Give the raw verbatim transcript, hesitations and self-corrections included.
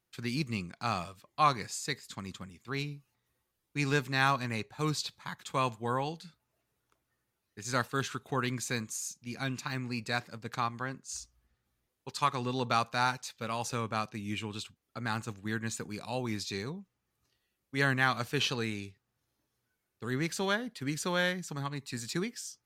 For the evening of August sixth, twenty twenty-three, we live now in a post-Pac twelve world. This is our first recording since the untimely death of the conference. We'll talk a little about that, but also about the usual just amounts of weirdness that we always do. We are now officially three weeks away, two weeks away. Someone help me. Is it two weeks?